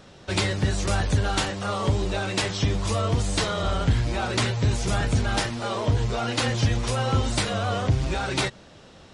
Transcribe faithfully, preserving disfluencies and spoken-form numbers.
Get this right tonight, oh, gotta get you closer. Gotta get this right tonight, oh, gotta get you closer. Gotta get